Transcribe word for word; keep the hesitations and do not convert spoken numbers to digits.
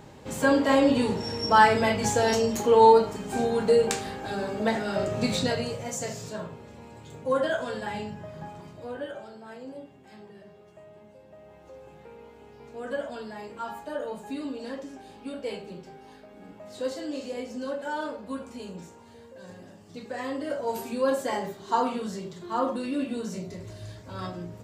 Sometimes you buy medicine, clothes, food, uh, uh, dictionary, et cetera. Order online. Order online and uh, order online. After a few minutes, you take it. Social media is not a good thing. Uh, depend of yourself how use it. How do you use it? Um,